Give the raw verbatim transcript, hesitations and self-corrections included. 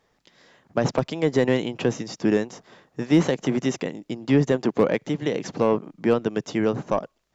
By sparking a genuine interest in students, these activities can induce them to proactively explore beyond the material taught.